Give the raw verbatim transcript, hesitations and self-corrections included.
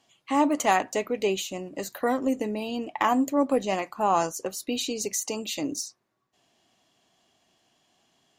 Habitat degradation is currently the main anthropogenic cause of species extinctions.